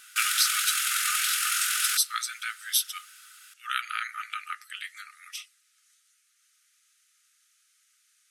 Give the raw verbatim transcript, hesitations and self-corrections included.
beziehungsweise in der Wüste oder in einem anderen abgelegenen Ort.